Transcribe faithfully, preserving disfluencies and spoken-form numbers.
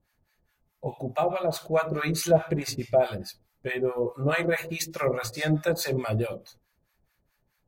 Ocupaba las cuatro islas principales, pero no hay registros recientes en Mayotte.